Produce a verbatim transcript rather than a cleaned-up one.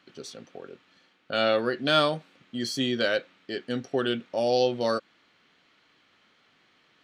it just imported. Uh, right now, you see that it imported all of our